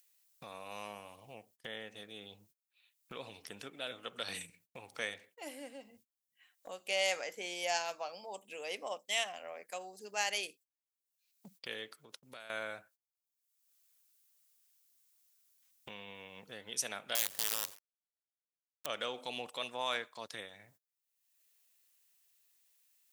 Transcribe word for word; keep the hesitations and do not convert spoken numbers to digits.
Ờ, ô kê, thế thì lỗ hổng kiến thức đã được lấp đầy. Ô kê. Ô kê, vậy thì, à, vẫn một rưỡi một nhá. Rồi câu thứ ba đi. Ô kê, câu thứ ba. Ừm, để nghĩ xem nào. Đây, thấy rồi. Ở đâu có một con voi có thể